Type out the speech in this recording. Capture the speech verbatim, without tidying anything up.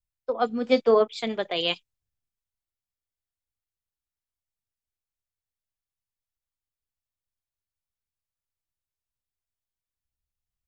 तो अब मुझे दो ऑप्शन बताइए।